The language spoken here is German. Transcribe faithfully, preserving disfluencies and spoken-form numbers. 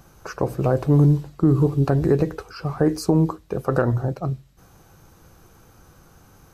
Stoffleitungen gehören dank elektrischer Heizung der Vergangenheit an.